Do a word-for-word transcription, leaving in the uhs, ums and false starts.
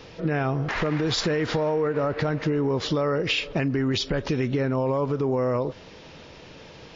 Now, from this day forward, our country will flourish and be respected again all over the world.